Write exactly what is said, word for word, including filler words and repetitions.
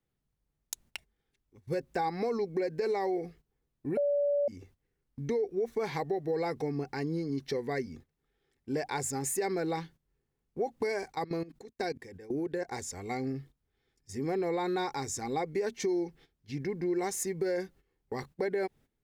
Ʋetamɔlugbledelawo ɖo woƒe habɔbɔ la gɔme anyi nyitsɔ va yi. Le azã sia me la, wokpe ame ŋkuta geɖewo ɖe azã la ŋu. Zimenɔla na azã la bia tso dziɖuɖu la si be wòakpe ɖe